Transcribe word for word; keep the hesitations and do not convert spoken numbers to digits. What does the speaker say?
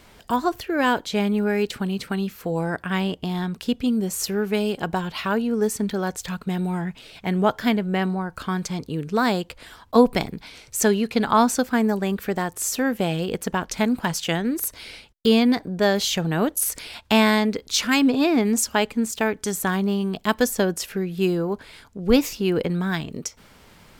All throughout January twenty twenty-four, I am keeping this survey about how you listen to Let's Talk Memoir and what kind of memoir content you'd like open. So you can also find the link for that survey. It's about ten questions in the show notes, and chime in so I can start designing episodes for you with you in mind.